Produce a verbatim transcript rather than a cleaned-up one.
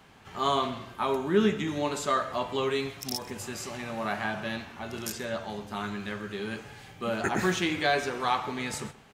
Um, I really do want to start uploading more consistently than what I have been. I literally say that all the time and never do it. But I appreciate you guys that rock with me and support.